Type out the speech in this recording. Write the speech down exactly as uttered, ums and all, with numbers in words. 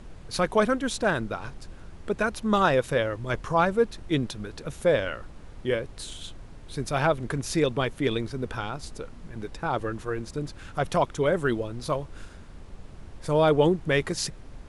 Yes, I quite understand that. But that's my affair, my private, intimate affair. Yet, since I haven't concealed my feelings in the past, in the tavern, for instance, I've talked to everyone, so... So I won't make a...